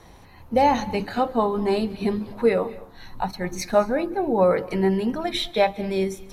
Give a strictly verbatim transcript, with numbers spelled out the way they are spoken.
There the couple named him Quill, after discovering the word in an English-Japanese